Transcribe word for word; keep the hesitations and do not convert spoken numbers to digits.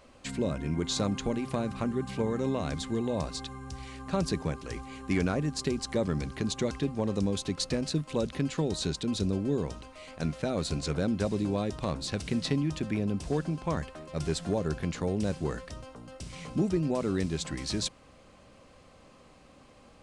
flood in which some twenty-five hundred Florida lives were lost. Consequently, the United States government constructed one of the most extensive flood control systems in the world, and thousands of M W I pumps have continued to be an important part of this water control network. Moving Water Industries is